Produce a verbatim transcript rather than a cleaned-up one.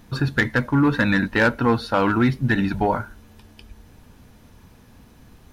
dos espectáculos en el Teatro São Luís de Lisboa.